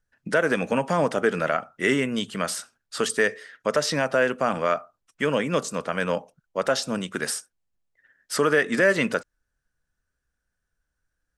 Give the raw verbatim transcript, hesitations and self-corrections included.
誰でもこのパンを食べるなら永遠に生きます。そして私が与えるパンは世の命のための私の肉です。それでユダヤ人たち